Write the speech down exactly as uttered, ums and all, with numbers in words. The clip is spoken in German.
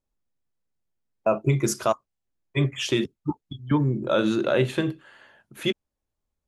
Ja, Pink ist krass. Pink steht so vielen Jungen. Also ich finde, viele.